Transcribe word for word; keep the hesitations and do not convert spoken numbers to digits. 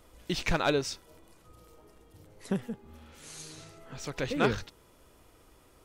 Ich kann alles. Es ist doch gleich hey. Nacht.